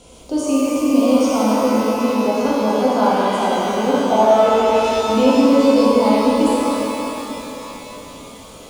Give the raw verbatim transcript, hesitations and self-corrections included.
तो सीरियसली मेरे इस खाने को देख के बहुत बहुत ज़्यादा एक्साइटेड हूँ और मेरी मुझे देखना है कि किस